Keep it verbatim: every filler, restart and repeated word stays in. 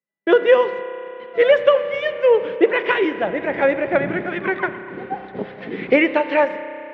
Meu Deus, eles estão vindo. Vem pra cá, Isa. Vem pra cá, vem pra cá, vem pra cá, vem pra cá. Ele tá trazendo.